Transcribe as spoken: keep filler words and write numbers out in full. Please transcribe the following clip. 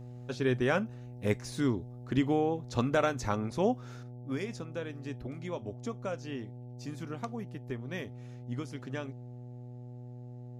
사실에 대한 액수, 그리고 전달한 장소, 왜 전달했는지 동기와 목적까지 진술을 하고 있기 때문에 이것을 그냥